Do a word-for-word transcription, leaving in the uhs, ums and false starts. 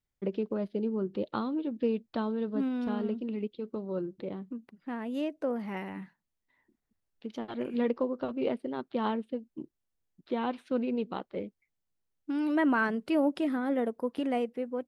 लड़के को ऐसे नहीं बोलते, आ मेरे बेटा मेरे बच्चा, हम्म। लेकिन लड़कियों को बोलते हैं। हाँ ये तो है। बेचारे लड़कों को कभी ऐसे ना प्यार से प्यार सुन ही नहीं पाते। हम्म मैं मानती हूँ कि हाँ लड़कों की लाइफ भी बहुत